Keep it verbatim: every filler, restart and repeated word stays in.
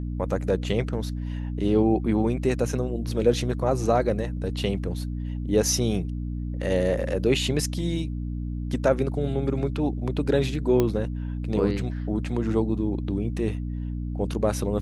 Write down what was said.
com o ataque da Champions, e o, e o Inter tá sendo um dos melhores times com a zaga, né, da Champions. E assim, é, é dois times que, que tá vindo com um número muito, muito grande de gols, né? Que nem o Foi. último, o último jogo do, do Inter contra o Barcelona